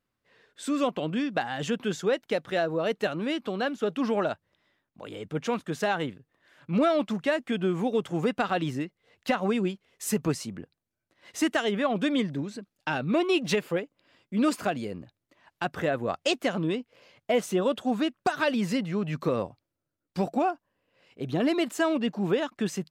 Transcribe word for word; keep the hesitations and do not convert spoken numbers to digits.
Sous-entendu, bah, je te souhaite qu'après avoir éternué, ton âme soit toujours là. Bon, il y avait peu de chances que ça arrive. Moins en tout cas que de vous retrouver paralysé. Car oui, oui, c'est possible. C'est arrivé en deux mille douze à Monique Jeffrey, une Australienne. Après avoir éternué, elle s'est retrouvée paralysée du haut du corps. Pourquoi ? Eh bien, les médecins ont découvert que c'est